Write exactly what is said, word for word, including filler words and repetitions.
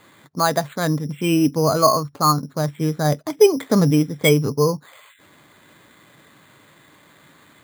my best friend, and she bought a lot of plants where she was like, "I think some of these are savable."